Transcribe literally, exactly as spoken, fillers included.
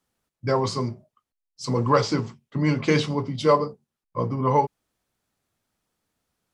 there was some some aggressive communication with each other uh, through the whole